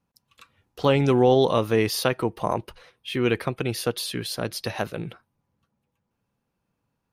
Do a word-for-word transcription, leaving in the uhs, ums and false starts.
Playing the role of a psychopomp, she would accompany such suicides to heaven.